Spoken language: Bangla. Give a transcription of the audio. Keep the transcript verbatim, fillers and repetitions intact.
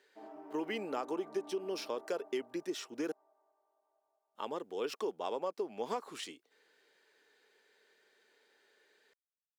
প্রবীণ নাগরিকদের জন্য সরকার এফডিতে সুদের, আমার বয়স্ক বাবা মা তো মহা খুশি।